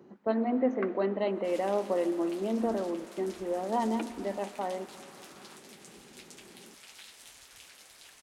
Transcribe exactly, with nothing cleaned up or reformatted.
Actualmente se encuentra integrado por el Movimiento Revolución Ciudadana de Rafael.